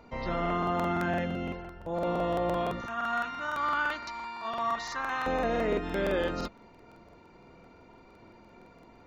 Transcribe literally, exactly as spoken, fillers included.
time of the night of sacred